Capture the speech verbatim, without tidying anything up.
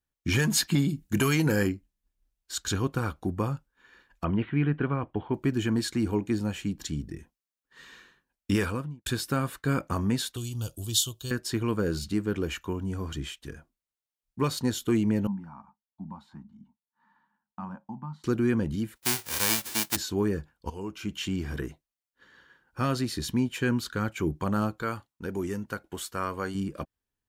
Ženský, kdo jinej? Skřehotá Kuba a mě chvíli trvá pochopit, že myslí holky z naší třídy. Je hlavní přestávka a my stojíme u vysoké cihlové zdi vedle školního hřiště. Vlastně stojím jenom já, Kuba sedí. Ale oba sledujeme dívky hrající ty svoje holčičí hry. Hází si s míčem, skáčou panáka nebo jen tak postávají a